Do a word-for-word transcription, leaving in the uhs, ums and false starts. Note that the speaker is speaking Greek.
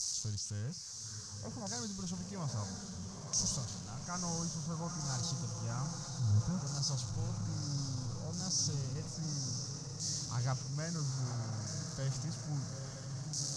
σφαιριστές έχει να κάνει με την προσωπική μας άποψη. Σωστά. Να κάνω ίσως εγώ την αρχή, παιδιά, mm-hmm. και να σας πω ότι ένας έτσι αγαπημένος μου παίχτης που